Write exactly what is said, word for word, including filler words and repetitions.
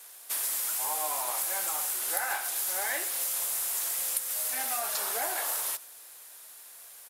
Oh, how nice is that, eh? How nice is that?